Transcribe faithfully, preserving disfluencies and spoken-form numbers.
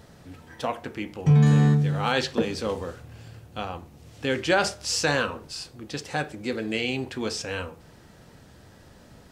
You talk to people, they, their eyes glaze over. Um, they're just sounds. We just had to give a name to a sound.